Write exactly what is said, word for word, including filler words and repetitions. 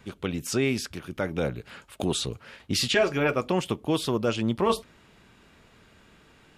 полицейских и так далее в Косово. И сейчас говорят о том, что Косово даже не просто